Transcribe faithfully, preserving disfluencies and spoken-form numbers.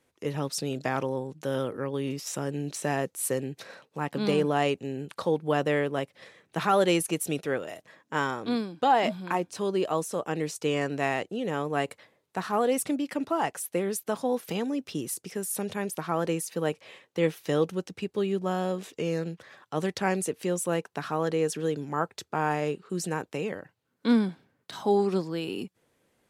it helps me battle the early sunsets and lack of mm. daylight and cold weather. Like, the holidays gets me through it. Um, mm. But mm-hmm. I totally also understand that, you know, like, the holidays can be complex. There's the whole family piece, because sometimes the holidays feel like they're filled with the people you love, and other times it feels like the holiday is really marked by who's not there. Mm, totally.